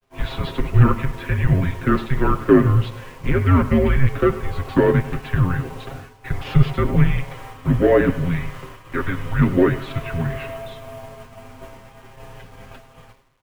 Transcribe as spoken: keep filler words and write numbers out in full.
Systems, we are continually testing our cutters and their ability to cut these exotic materials consistently, reliably, and in real-life situations.